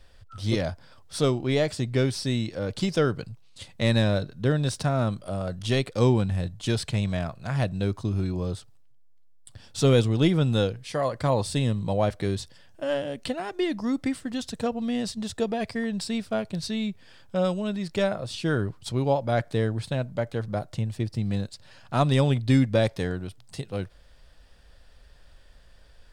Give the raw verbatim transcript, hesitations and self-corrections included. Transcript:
Yeah. So we actually go see uh, Keith Urban. And uh, during this time, uh, Jake Owen had just came out. And I had no clue who he was. So as we're leaving the Charlotte Coliseum, my wife goes, uh, can I be a groupie for just a couple minutes and just go back here and see if I can see uh, one of these guys? Sure. So we walk back there. We're standing back there for about ten, fifteen minutes. I'm the only dude back there. There's ten, like,